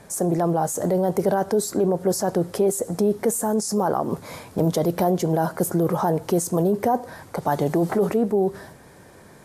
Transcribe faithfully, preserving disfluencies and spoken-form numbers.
sembilan belas dengan tiga ratus lima puluh satu kes dikesan semalam. Ini menjadikan jumlah keseluruhan kes meningkat kepada dua puluh ribu